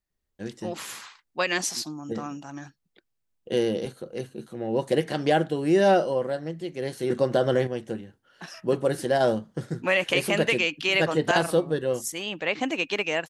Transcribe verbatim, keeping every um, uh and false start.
¿lo viste? Uf, bueno, eso es un Eh, montón también. eh, es, co- es- es como, ¿vos querés cambiar tu vida o realmente querés seguir contando la misma historia? Voy por ese lado. Bueno, es que hay Es un gente cachet- que es un quiere contar, cachetazo, pero sí, pero hay gente que quiere quedar,